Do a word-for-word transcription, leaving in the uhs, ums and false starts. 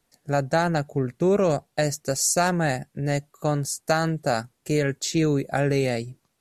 La dana kulturo estas same nekonstanta kiel ĉiuj aliaj.